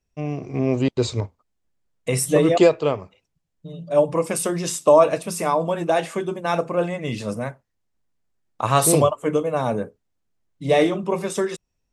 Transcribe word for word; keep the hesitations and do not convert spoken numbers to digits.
Não, não vi esse não. Esse Sobre daí o é que é a trama? um, é um professor de história. É tipo assim, a humanidade foi dominada por alienígenas, né? A raça Sim. humana foi dominada. E aí um professor de